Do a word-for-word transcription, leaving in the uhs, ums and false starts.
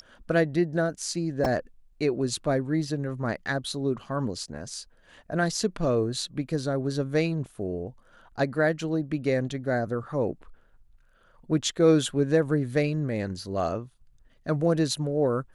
but I did not see that it was by reason of my absolute harmlessness, and I suppose, because I was a vain fool, I gradually began to gather hope, which goes with every vain man's love, and what is more,